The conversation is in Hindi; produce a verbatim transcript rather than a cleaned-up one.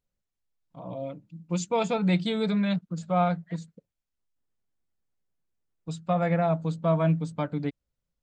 और पुष्पा उस वक्त देखी होगी तुमने, पुष्पा पुष्पा पुष्पा वगैरह, पुष्पा वन पुष्पा टू देखी?